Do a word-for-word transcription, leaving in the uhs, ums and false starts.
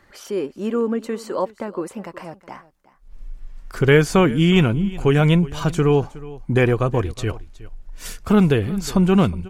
혹시 이로움을 줄 수 없다고 생각하였다. 그래서 이인은 고향인 파주로 내려가 버리죠. 그런데 선조는